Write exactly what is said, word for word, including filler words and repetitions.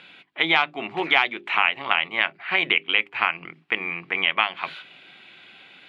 ไอยากลุ่มพวกยาหยุดถ่ายทั้งหลายเนี่ยให้เด็กเล็กทานเป็นเป็นไงบ้างครับ